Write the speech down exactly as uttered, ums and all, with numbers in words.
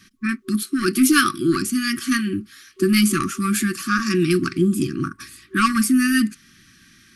还不错，就像我现在看的那小说是它还没完结嘛，然后我现在在